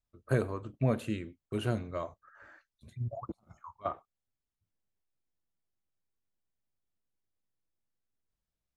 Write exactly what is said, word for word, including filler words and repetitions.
配合的默契不是很高。经过讲究吧。